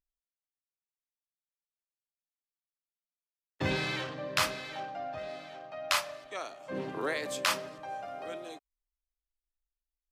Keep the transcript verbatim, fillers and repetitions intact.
Yeah, Reggie.